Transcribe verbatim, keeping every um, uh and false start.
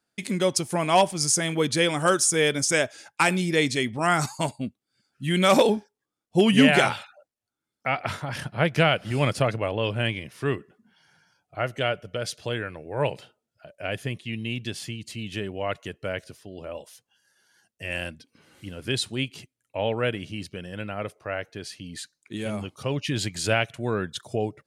He can go to front office the same way Jalen Hurts said and said, I need A J Brown. You know? Who you yeah. got? I, I got, you want to talk about low-hanging fruit. I've got the best player in the world. I, I think you need to see T J Watt get back to full health. And, you know, this week already he's been in and out of practice. He's, yeah. in the coach's exact words, quote,